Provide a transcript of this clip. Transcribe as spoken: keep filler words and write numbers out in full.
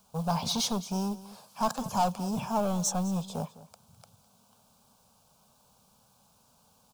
وحشی شدی؟ حق طبیعی هر انسانیه که